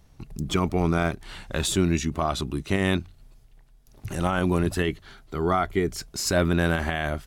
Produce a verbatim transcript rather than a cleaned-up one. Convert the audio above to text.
jump on that as soon as you possibly can. And I am going to take the Rockets seven and a half